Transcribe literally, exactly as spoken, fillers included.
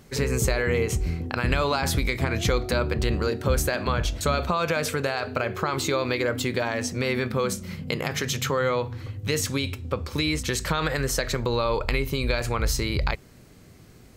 Thursdays and Saturdays, and I know last week I kind of choked up and didn't really post that much, so I apologize for that, but I promise you I'll make it up to you guys. May even post an extra tutorial this week, but please just comment in the section below anything you guys want to see. I